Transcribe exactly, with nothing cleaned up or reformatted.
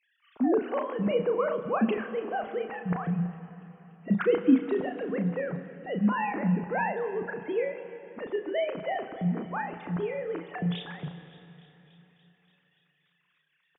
The fall had made the world more nearly lovely that morning. And Christy stood on the window, admiring the bridal look of the earth as it lay dazzling with white in the early sunshine.